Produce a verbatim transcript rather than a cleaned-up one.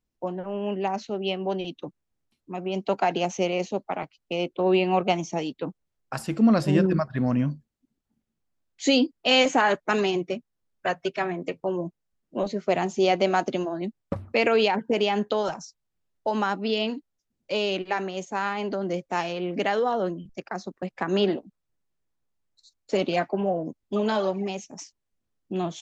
poner un lazo bien bonito. Más bien tocaría hacer eso para que quede todo bien organizadito. Así como las sillas de Mm, matrimonio. Sí, exactamente. Prácticamente como, como si fueran sillas de matrimonio. Pero ya serían todas. O más bien eh, la mesa en donde está el graduado, en este caso, pues Camilo. Sería como una o dos mesas. No